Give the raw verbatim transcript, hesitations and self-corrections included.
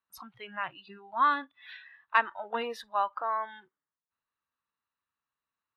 something that you want, I'm always welcome